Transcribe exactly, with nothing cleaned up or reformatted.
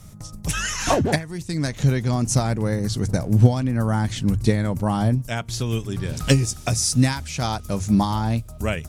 Everything that could have gone sideways with that one interaction with Dan O'Brien absolutely did. Is a snapshot of my right